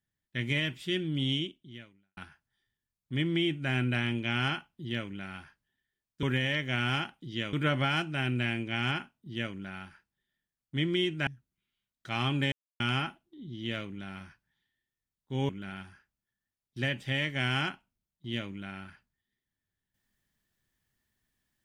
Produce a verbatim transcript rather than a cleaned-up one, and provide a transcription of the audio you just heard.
Tege Pimi Yola Mimi Dandanga Yola Turega Yola Turaba Dandanga Yola Mimi Dandanga Yola Gola Letega Yola